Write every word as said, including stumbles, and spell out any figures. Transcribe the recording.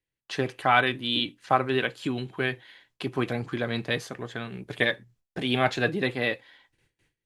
cercare di far vedere a chiunque che puoi tranquillamente esserlo, cioè non perché prima c'è da dire che